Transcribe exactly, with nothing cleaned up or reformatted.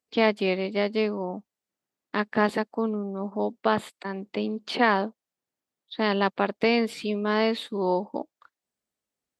que ayer ella llegó a casa con un ojo bastante hinchado, o sea, la parte de encima de su ojo